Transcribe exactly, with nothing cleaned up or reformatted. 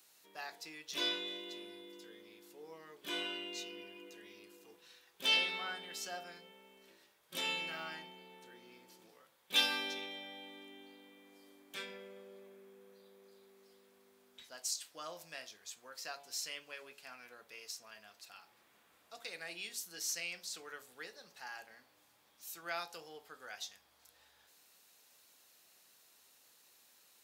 Back to G, two, three, four, one, two, three, four. A minor seven, E nine, three, four, G. So that's twelve measures. Works out the same way we counted our bass line up top. Okay, and I used the same sort of rhythm pattern throughout the whole progression.